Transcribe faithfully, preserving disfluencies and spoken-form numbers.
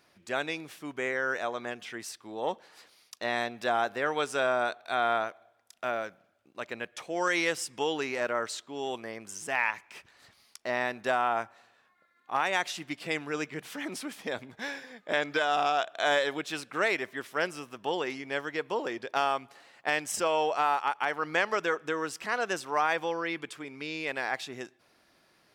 Dunning-Foubert Elementary School. And uh, there was a, a, a like a notorious bully at our school named Zach. And uh, I actually became really good friends with him, and uh, uh, which is great. If you're friends with the bully, you never get bullied. Um, and so uh, I, I remember there there was kind of this rivalry between me and actually his